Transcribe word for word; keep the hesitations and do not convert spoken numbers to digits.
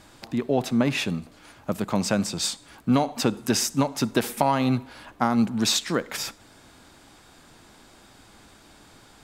the automation of the consensus, not to, dis not to define and restrict